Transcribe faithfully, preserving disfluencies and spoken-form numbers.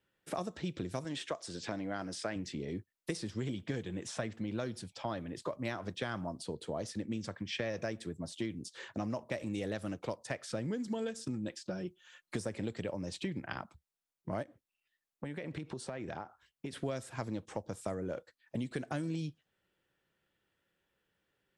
If other people, if other instructors are turning around and saying to you, this is really good and it's saved me loads of time and it's got me out of a jam once or twice and it means I can share data with my students and I'm not getting the eleven o'clock text saying, when's my lesson the next day? Because they can look at it on their student app, right? When you're getting people say that, it's worth having a proper thorough look. And you can only